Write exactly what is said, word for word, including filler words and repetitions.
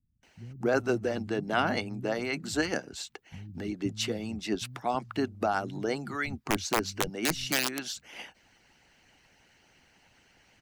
rather than denying they exist. Needed change is prompted by lingering, persistent issues